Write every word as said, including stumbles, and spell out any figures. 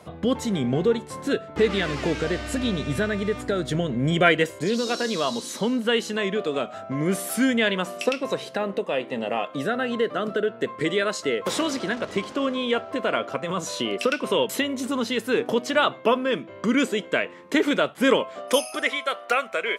墓地に戻りつつペディアの効果で次にイザナギで使う呪文にばいです。ルーム型にはもう存在しないルートが無数にあります。それこそ悲嘆とか相手ならイザナギでダンタルってペディア出して正直なんか適当にやってたら勝てますし、それこそ先日の シーエス こちら盤面ブルースいち体手札ゼロトップで引いたダンタル